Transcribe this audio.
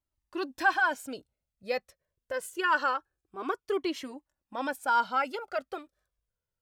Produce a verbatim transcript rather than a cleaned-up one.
क्रुद्धः अस्मि यत् तस्याः मम त्रुटिषु मम साहाय्यं कर्तुं